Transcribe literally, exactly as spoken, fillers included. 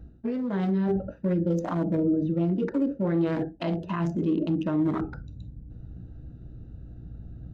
The lineup for this album was Randy California, Ed Cassidy, and John Locke.